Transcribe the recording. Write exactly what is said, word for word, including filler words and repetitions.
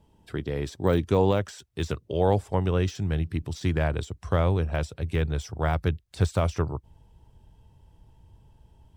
three days. Relugolix is an oral formulation. Many people see that as a pro. It has, again, this rapid testosterone